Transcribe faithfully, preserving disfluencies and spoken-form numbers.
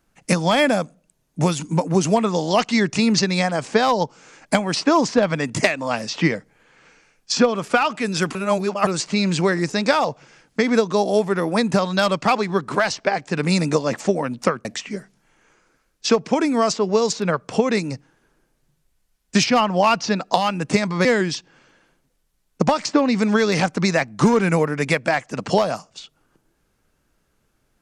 Atlanta was was one of the luckier teams in the N F L, and we're still seven and ten last year. So the Falcons are putting on one of those teams where you think, oh, maybe they'll go over their win total. Now they'll probably regress back to the mean and go like four and thirty next year. So putting Russell Wilson or putting Deshaun Watson on the Tampa Bay Bears, the Bucs don't even really have to be that good in order to get back to the playoffs.